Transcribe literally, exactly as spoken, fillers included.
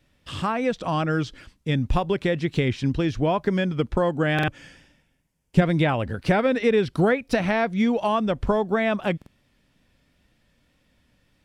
highest honors in public education. Please welcome into the program Kevin Gallagher. Kevin, it is great to have you on the program again.